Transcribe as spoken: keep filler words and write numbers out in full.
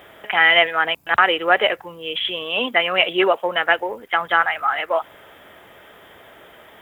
ခံရတဲ့မြန်မာနိုင်ငံသားတွေလိုအပ်တဲ့အကူအညီရှိရင်တန်ရုံးရဲ့အရေးပေါ်ဖုန်းနံပါတ်ကိုအကြောင်းကြားနိုင်ပါတယ်ပေါ့